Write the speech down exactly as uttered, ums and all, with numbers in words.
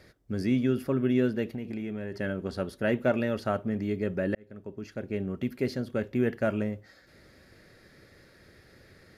मज़ीद useful videos देखने के लिए मेरे चैनल को सब्सक्राइब कर लें और साथ में दिए गए बेल आइकन को पुश करके नोटिफिकेशंस को एक्टिवेट कर लें।